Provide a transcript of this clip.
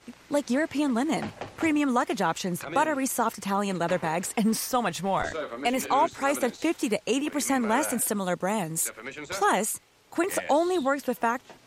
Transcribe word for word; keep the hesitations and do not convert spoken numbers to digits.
Like European linen, premium luggage options, buttery soft Italian leather bags, and so much more. So and it's all priced at fifty to eighty percent less than similar brands. Plus, Quince only works with fact...